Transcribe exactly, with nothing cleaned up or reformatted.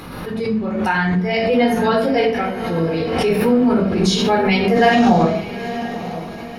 Molto importante viene svolto dai trattori, che fungono principalmente da rimorchio.